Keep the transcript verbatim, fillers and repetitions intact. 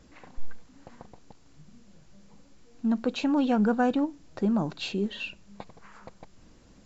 ну почему я говорю ты молчишь